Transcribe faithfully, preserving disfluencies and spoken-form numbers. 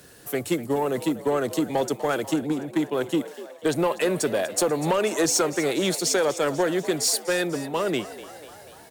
and keep growing and keep growing and keep multiplying and keep meeting people and keep, there's no end to that. So the money is something, and he used to say all the time, bro, you can spend money